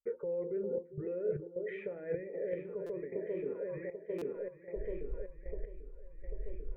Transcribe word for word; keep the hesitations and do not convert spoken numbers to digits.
Corbin Bleu, Shiny e Coccolico.